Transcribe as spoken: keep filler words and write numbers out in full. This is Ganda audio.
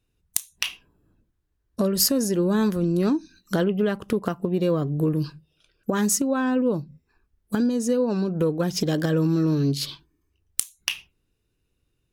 Olusozi luwanvu nnyo nga lujula kutuuka ku bire waggulu. Wansi waalwo wamezeewo omuddo ogwa kiragala omulungi.